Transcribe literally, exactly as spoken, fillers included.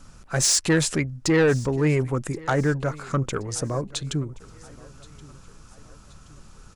I scarcely dared believe what the eider duck hunter was about to do.